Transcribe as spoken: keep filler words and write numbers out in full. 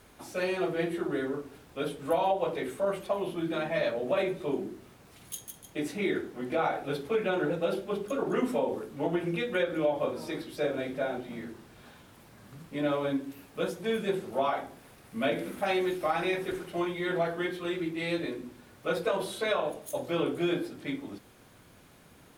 saying of Venture River, let's draw what they first told us we was going to have, a wave pool. It's here. We got it. Let's put it under, let's, let's put a roof over it where we can get revenue off of it six or seven, eight times a year. You know, and let's do this right. Make the payment, finance it for twenty years like Rich Levy did, and let's don't sell a bill of goods to people.